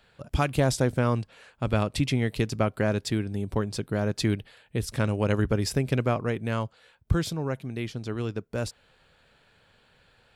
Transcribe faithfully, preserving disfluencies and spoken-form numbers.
podcast I found about teaching your kids about gratitude and the importance of gratitude. It's kind of what everybody's thinking about right now. Personal recommendations are really the best.